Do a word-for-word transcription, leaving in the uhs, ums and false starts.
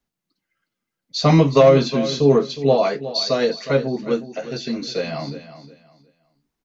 Some of those who saw its flight say it travelled with a hissing sound.